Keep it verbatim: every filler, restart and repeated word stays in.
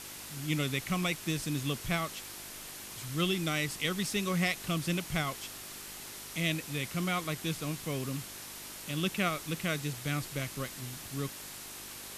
You know, they come like this in this little pouch. It's really nice. Every single hat comes in a pouch, and they come out like this. Unfold them, and look how look how it just bounced back right real